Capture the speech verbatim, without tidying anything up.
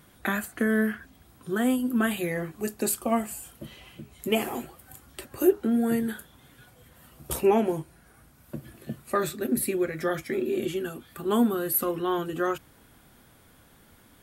after laying my hair with the scarf. Now, to put on Paloma. First, let me see where the drawstring is. You know, Paloma is so long, the drawstring.